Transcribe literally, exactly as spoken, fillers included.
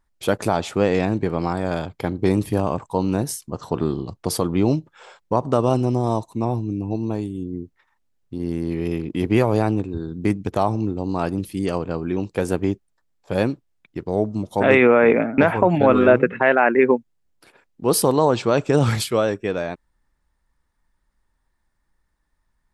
بشكل عشوائي، يعني بيبقى معايا كامبين فيها ارقام ناس بدخل اتصل بيهم، وابدا بقى ان انا اقنعهم ان هم ي... ي... يبيعوا يعني البيت بتاعهم اللي هم قاعدين فيه، او لو ليهم كذا بيت، فاهم، يبيعوه بمقابل ايوه ايوه، اوفر نحهم حلو ولا يعني. تتحايل عليهم؟ بص والله هو شويه كده وشويه كده يعني.